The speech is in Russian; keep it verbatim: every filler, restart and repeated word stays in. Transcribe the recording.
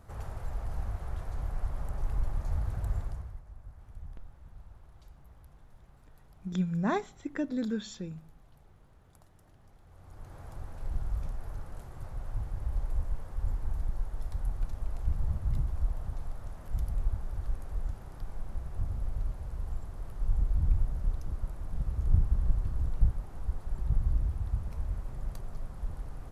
Гимнастика для души.